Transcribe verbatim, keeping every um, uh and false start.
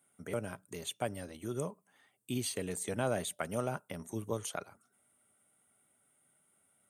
Campeona de España de judo y seleccionada española en fútbol sala.